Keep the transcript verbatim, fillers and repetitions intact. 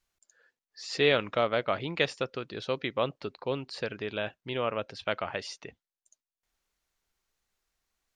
See on ka väga hingestatud ja sobib antud kontserdile minu arvates väga hästi.